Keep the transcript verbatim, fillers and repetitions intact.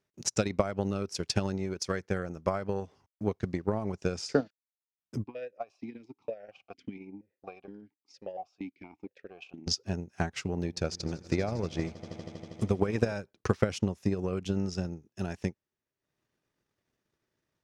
study Bible notes are telling you it's right there in the Bible. What could be wrong with this? Sure. But I see it as a clash between later small C Catholic traditions and actual New Testament theology. The way that professional theologians and, and I think